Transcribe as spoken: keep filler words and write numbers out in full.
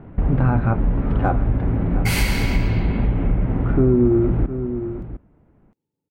คุณตาครับครับคือ